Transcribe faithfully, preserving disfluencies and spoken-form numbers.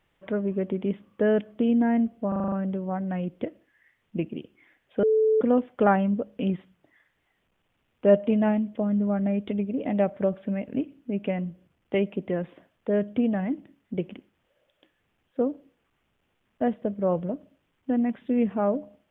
we get it is thirty-nine point one eight degree. So angle of climb is thirty-nine point one eight degree, and approximately we can take it as thirty-nine degree. So that's the problem. The next we have